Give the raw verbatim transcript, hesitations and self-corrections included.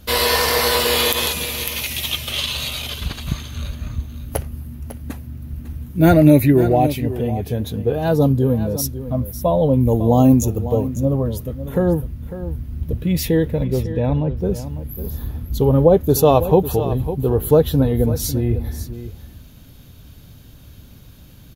Now, I don't know if you were watching or paying attention, but as I'm doing this, I'm following the lines of the boat. In other words, the curve, the piece here kind of goes down like this. So when I wipe this off, hopefully, the reflection that you're going to see